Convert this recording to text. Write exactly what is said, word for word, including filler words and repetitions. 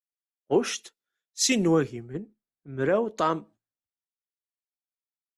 Ɣuct sin n wagimen, mraw ṭam.